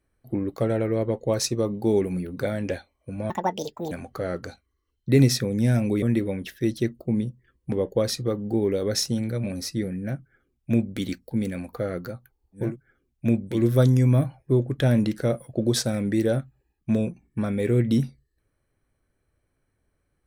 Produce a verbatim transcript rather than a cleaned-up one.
ku lukalala lw'abakwasi ba ggoolo mu Uganda omwaka gwa bbiri kkumi na mukaaga. Dennis Onyango yalondebwa mu kifo eky'ekkumi mu bakwasi ba ggoolo abasinga mu nsi yonna mu bbiri kkumi na mukaaga oluvannyuma lw'okutandika okugusambira mu Mamelodi